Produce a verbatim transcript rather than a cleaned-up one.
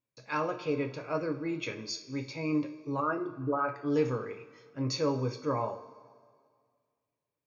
Allocated to other regions retained lined black livery until withdrawal.